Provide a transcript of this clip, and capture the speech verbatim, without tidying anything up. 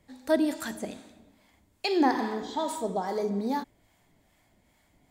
طريقتين: إما أن نحافظ على المياه